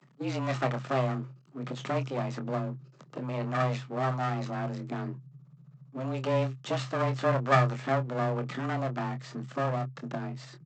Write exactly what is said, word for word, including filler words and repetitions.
Using this like a flare, we could strike the ice a blow that made a noise well nigh as loud as a gun. When we gave just the right sort of blow, the felt blow would count on their backs and float up to the ice.